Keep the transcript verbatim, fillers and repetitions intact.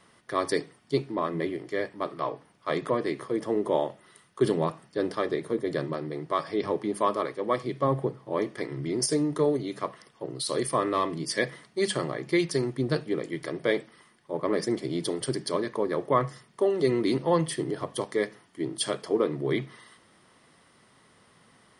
價值億萬美元嘅物流喺該地區通過。佢仲話，印太地區嘅人民明白氣候變化帶嚟嘅威脅，包括海平面升高以及洪水泛濫，而且呢場危機正變得越嚟越緊迫。賀錦麗星期二仲出席咗一個有關供應鏈安全與合作嘅圓桌討論會。